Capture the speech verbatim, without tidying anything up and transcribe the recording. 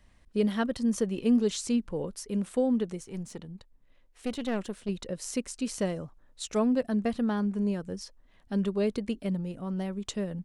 The inhabitants of the English seaports, informed of this incident, fitted out a fleet of sixty sail, stronger and better manned than the others, and awaited the enemy on their return.